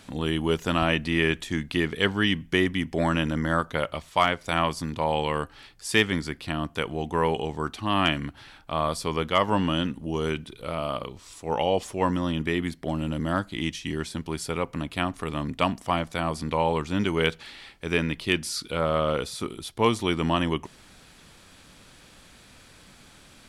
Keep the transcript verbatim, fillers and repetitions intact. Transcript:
with an idea to give every baby born in America a five thousand dollars savings account that will grow over time. Uh, so the government would, uh, for all four million babies born in America each year, simply set up an account for them, dump five thousand dollars into it, and then the kids, uh, supposedly the money would